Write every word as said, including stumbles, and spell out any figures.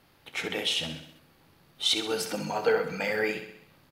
tradition. She was the mother of Mary.